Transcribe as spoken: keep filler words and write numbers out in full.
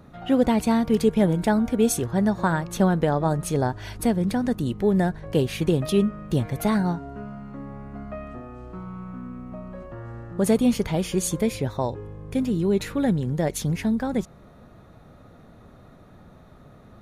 如果大家对这篇文章特别喜欢的话，千万不要忘记了在文章的底部呢给十点君点个赞哦。我在电视台实习的时候，跟着一位出了名的情商高的